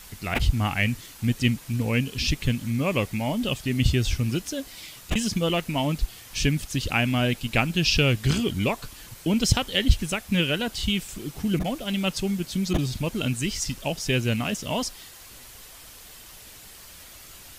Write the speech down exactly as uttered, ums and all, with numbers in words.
gleich mal ein mit dem neuen schicken Murloc Mount, auf dem ich hier schon sitze. Dieses Murloc Mount schimpft sich einmal gigantischer Grrlock und es hat ehrlich gesagt eine relativ coole Mount-Animation, beziehungsweise das Model an sich sieht auch sehr, sehr nice aus.